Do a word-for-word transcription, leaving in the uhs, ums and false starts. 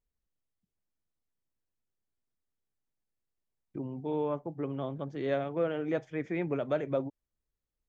Jumbo aku belum nonton sih ya. Aku lihat reviewnya bolak-balik bagus.